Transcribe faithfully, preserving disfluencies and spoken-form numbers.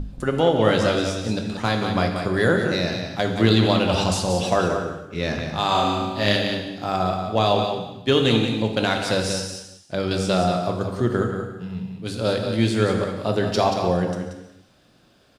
For the moment, whereas I was in the prime of my career, yeah. I really wanted to hustle harder. Yeah. Um, and uh, while building open access, I was uh, a recruiter, was a user of other job boards.